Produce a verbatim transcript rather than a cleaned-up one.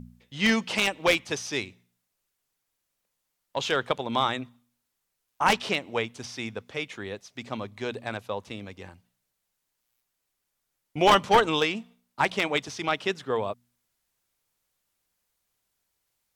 you can't wait to see? I'll share a couple of mine. I can't wait to see the Patriots become a good N F L team again. More importantly, I can't wait to see my kids grow up.